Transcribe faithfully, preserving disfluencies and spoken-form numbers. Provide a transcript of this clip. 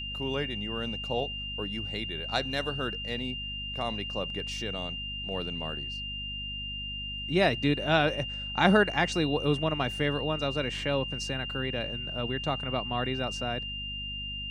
Kool-Aid and you were in the cult, or you hated it. I've never heard any comedy club get shit on more than Marty's. Yeah, dude. Uh, I heard, actually, it was one of my favorite ones. I was at a show up in Santa Clarita, and uh, we were talking about Marty's outside.